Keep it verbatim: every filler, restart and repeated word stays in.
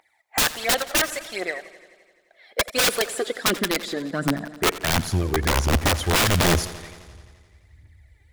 Happy are the persecuted. It feels like such a contradiction, doesn't it? It absolutely does. And guess what it is?